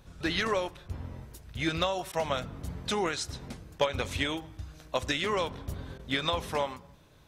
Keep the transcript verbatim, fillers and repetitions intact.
The Europe you know from a tourist point of view, of the Europe you know from